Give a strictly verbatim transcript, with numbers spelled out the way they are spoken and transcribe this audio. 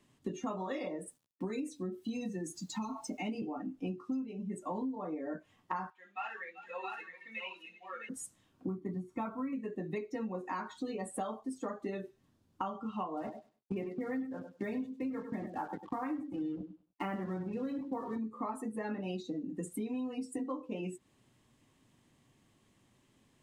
The trouble is, Brace refuses to talk to anyone, including his own lawyer, after muttering those incriminating words. With the discovery that the victim was actually a self-destructive alcoholic, the appearance of strange fingerprints at the crime scene, and a revealing courtroom cross-examination, the seemingly simple case